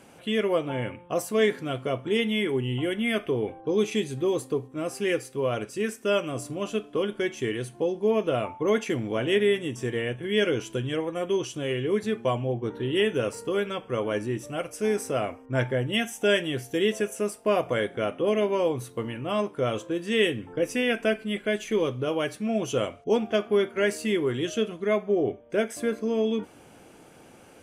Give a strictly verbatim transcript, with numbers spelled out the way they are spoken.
а своих накоплений у нее нету. Получить доступ к наследству артиста она сможет только через полгода. Впрочем, Валерия не теряет веры, что неравнодушные люди помогут ей достойно проводить нарцисса. Наконец-то они встретятся с папой, которого он вспоминал каждый день. Хотя я так не хочу отдавать мужа. Он такой красивый, лежит в гробу. Так светло улыбается.